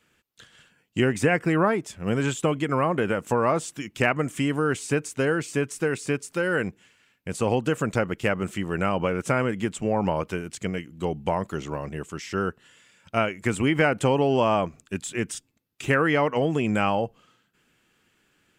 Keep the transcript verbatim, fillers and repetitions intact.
You're exactly right. I mean, there's just no getting around it. For us, the cabin fever sits there, sits there, sits there, and it's a whole different type of cabin fever now. By the time it gets warm out, it's going to go bonkers around here for sure. Because uh, we've had total, uh, it's it's carry out only now.